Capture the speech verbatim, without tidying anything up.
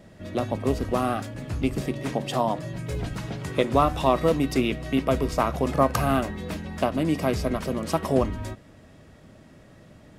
แล้วผมรู้สึกว่านี่คือสิ่งที่ผมชอบเห็นว่าพอเริ่มมีจีบมีไปปรึกษาคนรอบข้างแต่ไม่มีใครสนับสนุนสักคน